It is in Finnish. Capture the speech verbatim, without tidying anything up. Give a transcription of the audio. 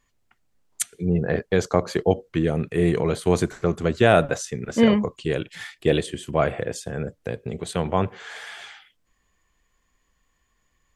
niin E S kaksi-oppijan ei ole suositeltava jäädä sinne selkokielisyysvaiheeseen, että, että niin kuin se on vaan